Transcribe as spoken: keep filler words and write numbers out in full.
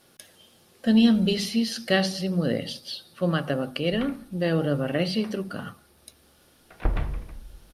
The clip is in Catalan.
Teníem vicis casts i modests: fumar tabaquera, beure barreja i trucar.